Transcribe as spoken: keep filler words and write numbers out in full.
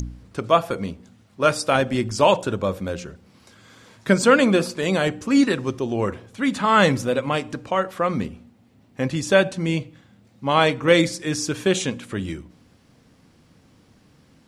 to buffet me, lest I be exalted above measure. Concerning this thing, I pleaded with the Lord three times that it might depart from me. And he said to me, my grace is sufficient for you,